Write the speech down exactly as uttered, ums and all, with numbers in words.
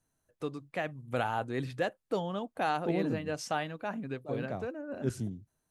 todo quebrado. Eles detonam o carro e eles Todo. ainda saem no carrinho depois, Sai no né? carro. Tanana. Assim.